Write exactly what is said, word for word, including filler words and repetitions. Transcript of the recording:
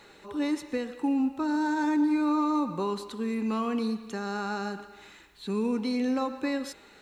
Presper compagno vostri humanitat, sud in l'opers